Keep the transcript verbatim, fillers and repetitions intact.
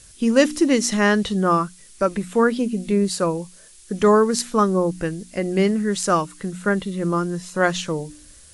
He lifted his hand to knock, but before he could do so, the door was flung open, and Min herself confronted him on the threshold.